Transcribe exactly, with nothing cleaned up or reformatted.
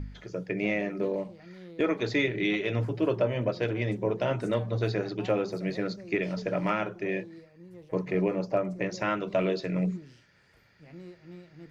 que está teniendo. Yo creo que sí, y en un futuro también va a ser bien importante, ¿no? No sé si has escuchado de estas misiones que quieren hacer a Marte, porque, bueno, están pensando tal vez en un